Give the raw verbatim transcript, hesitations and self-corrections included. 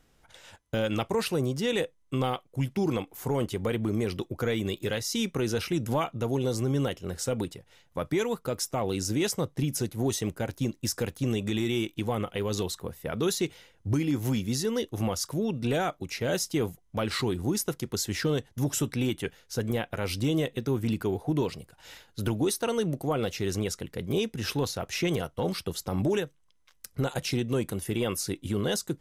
На прошлой неделе на культурном фронте борьбы между Украиной и Россией произошли два довольно знаменательных события. Во-первых, как стало известно, тридцать восемь картин из картинной галереи Ивана Айвазовского в Феодосии были вывезены в Москву для участия в большой выставке, посвященной двухсотлетию со дня рождения этого великого художника. С другой стороны, буквально через несколько дней пришло сообщение о том, что в Стамбуле на очередной конференции ЮНЕСКО